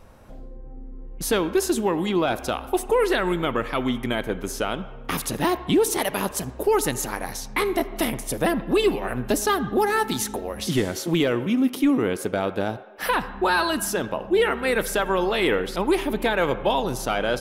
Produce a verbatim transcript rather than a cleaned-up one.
So this is where we left off. Of course I remember how we ignited the sun. After that, you said about some cores inside us, and that thanks to them, we warmed the sun. What are these cores? Yes, we are really curious about that. Ha! Well, it's simple. We are made of several layers, and we have a kind of a ball inside us